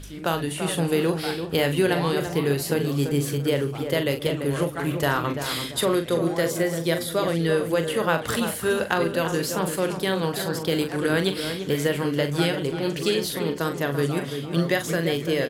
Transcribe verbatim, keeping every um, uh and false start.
par-dessus son vélo et a violemment heurté le sol. Il est décédé à l'hôpital quelques jours plus tard. Sur l'autoroute A seize, hier soir, une voiture a pris feu à hauteur de Saint-Folquin dans le sens Calais-Boulogne. Les agents de l'A D I R, les pompiers sont intervenus. Une personne a été